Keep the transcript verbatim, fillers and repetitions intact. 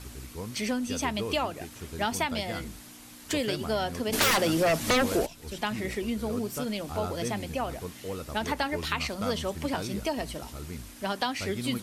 直升机下面吊着，然后下面坠了一个特别大的一个包裹，就当时是运送物资的那种包裹在下面吊着。然后他当时爬绳子的时候不小心掉下去了，然后当时剧组